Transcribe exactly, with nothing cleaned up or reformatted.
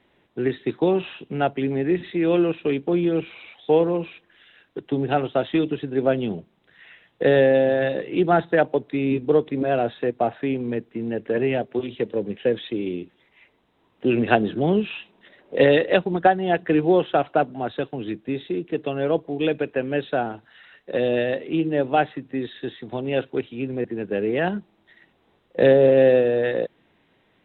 ληστικός να πλημμυρίσει όλος ο υπόγειος χώρος του μηχανοστασίου του Συντριβανιού. Ε, είμαστε από την πρώτη μέρα σε επαφή με την εταιρεία που είχε προμηθεύσει τους μηχανισμούς. Ε, έχουμε κάνει ακριβώς αυτά που μας έχουν ζητήσει και το νερό που βλέπετε μέσα ε, είναι βάση της συμφωνίας που έχει γίνει με την εταιρεία. Ε,